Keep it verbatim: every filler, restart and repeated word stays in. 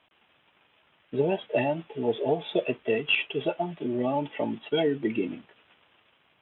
The west end was also attached to the underground from its very beginning.